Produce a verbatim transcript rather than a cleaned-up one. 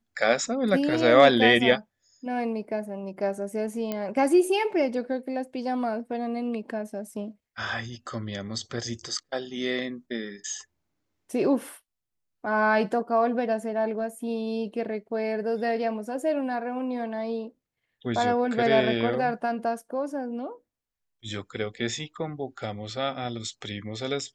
casa o la Sí, casa de en mi Valeria. casa. No, en mi casa, en mi casa se hacían. Casi siempre, yo creo que las pijamadas fueron en mi casa, sí. Ay, comíamos perritos calientes. Sí, uff. Ay, toca volver a hacer algo así, qué recuerdos. Deberíamos hacer una reunión ahí Pues para yo volver a creo, recordar tantas cosas, ¿no? yo creo que si convocamos a, a los primos, a las